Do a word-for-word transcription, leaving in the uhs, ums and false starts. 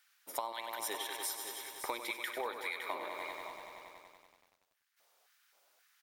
Following positions, pointing toward the opponent.